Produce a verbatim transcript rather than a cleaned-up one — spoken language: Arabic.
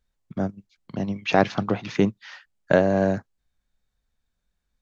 ما يعني مش عارف هنروح لفين. آه